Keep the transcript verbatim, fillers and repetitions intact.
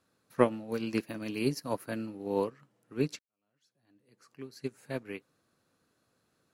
from wealthy families often wore rich colors and exclusive fabric.